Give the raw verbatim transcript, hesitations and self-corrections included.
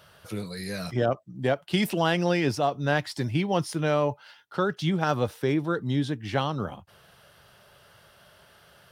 Definitely, yeah. Yep, yep. Keith Langley is up next, and he wants to know, Kurt, do you have a favorite music genre?